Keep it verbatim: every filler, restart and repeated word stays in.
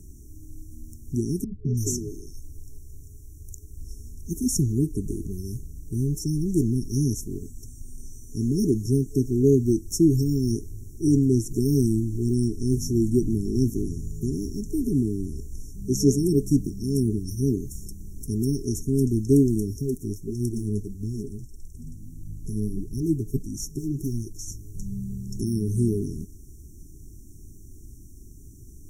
Yeah, I got some, I got some work to do, man. You know what I'm saying? I'm getting my ass worked. I might have jumped up a little bit too high in this game without actually getting my injury. But I, I think I'm alright. It's just I gotta keep an eye on my health. And that is hard to do when your health is way down at the bottom. Um, I need to put these stim packs down here.